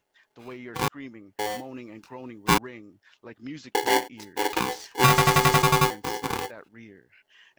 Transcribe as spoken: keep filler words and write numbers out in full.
The way you're screaming, moaning, and groaning will ring like music to your ears. And snap that rear.